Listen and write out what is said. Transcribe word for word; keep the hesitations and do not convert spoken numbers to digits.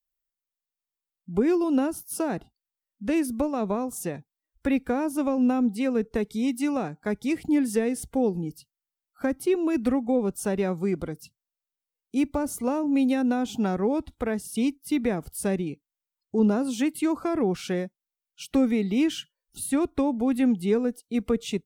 Был у нас царь, да избаловался, приказывал нам делать такие дела, каких нельзя исполнить. Хотим мы другого царя выбрать. И послал меня наш народ просить тебя в цари. У нас житье хорошее, что велишь, все то будем делать и почитать.